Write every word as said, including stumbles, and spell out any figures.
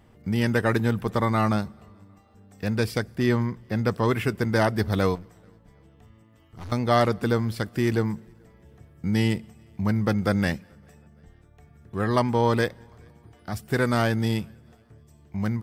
നീ എൻ്റെ കടിഞ്ഞൂൽ പുത്രനാണ്, എൻ്റെ ശക്തിയും എൻ്റെ പൗരുഷത്തിൻ്റെ ആദ്യഫലവും. അഹങ്കാരത്തിലും ശക്തിയിലും നീ മുൻപൻ തന്നെ. വെള്ളം പോലെ അസ്ഥിരനായ നീ മുൻപ്